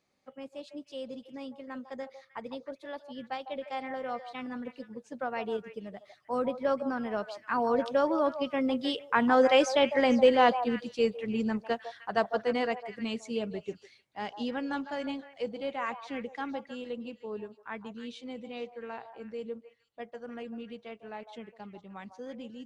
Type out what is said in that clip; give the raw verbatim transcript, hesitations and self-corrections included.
ഓർഗനൈസേഷനിൽ ചെയ്തിരിക്കുന്നതെങ്കിൽ നമുക്കത് അതിനെക്കുറിച്ചുള്ള ഫീഡ്ബാക്ക് എടുക്കാനുള്ള ഒരു ഓപ്ഷനാണ് നമ്മുടെ ക്വിക്ക് ബുക്സ് പ്രൊവൈഡ് ചെയ്തിരിക്കുന്നത്. ഓഡിറ്റ് ലോഗ് എന്ന് പറഞ്ഞൊരു ഓപ്ഷൻ. ആ ഓഡിറ്റ് ലോഗ് നോക്കിയിട്ടുണ്ടെങ്കിൽ അൺഓതറൈസ്ഡ് ആയിട്ടുള്ള എന്തെങ്കിലും ആക്ടിവിറ്റി ചെയ്തിട്ടുണ്ടെങ്കിൽ നമുക്ക് അത് അപ്പൊ തന്നെ റെക്കഗ്നൈസ് ചെയ്യാൻ പറ്റും. ഈവൻ നമുക്ക് അതിന് എതിരെ ഒരു ആക്ഷൻ എടുക്കാൻ പറ്റിയില്ലെങ്കിൽ പോലും ആ ഡിലീഷനെതിരായിട്ടുള്ള എന്തെങ്കിലും പെട്ടെന്നുള്ള ഇമ്മീഡിയറ്റ് ആയിട്ടുള്ള ആക്ഷൻ എടുക്കാൻ പറ്റും. വൺസ് അത് ഡിലീറ്റ്